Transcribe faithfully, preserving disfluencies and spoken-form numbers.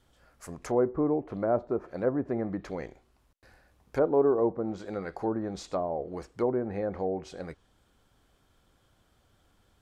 from toy poodle to mastiff and everything in between. Pet loader opens in an accordion style with built-in handholds and a